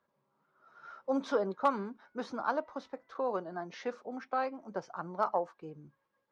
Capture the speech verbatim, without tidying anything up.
Um zu entkommen, müssen alle Prospektoren in ein Schiff umsteigen und das andere aufgeben.